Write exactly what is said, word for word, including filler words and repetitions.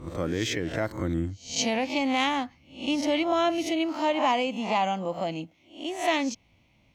مطالعه شرکت کنیم؟ چرا که نه؟ اینطوری ما هم میتونیم کاری برای دیگران بکنیم. این زنجیره